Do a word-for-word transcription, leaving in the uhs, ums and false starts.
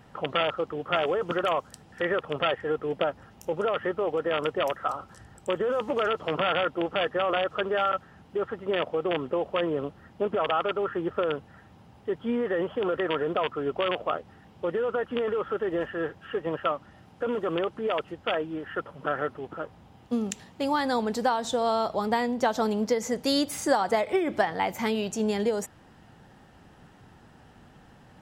统派和独派，我也不知道谁是统派谁是独派，我不知道谁做过这样的调查。我觉得不管是统派还是独派，只要来参加六四纪念活动，我们都欢迎，因为表达的都是一份就基于人性的这种人道主义关怀。我觉得在纪念六四这件事事情上，根本就没有必要去在意是统派还是独派。嗯，另外呢，我们知道说王丹教授，您这是第一次哦，在日本来参与纪念六四。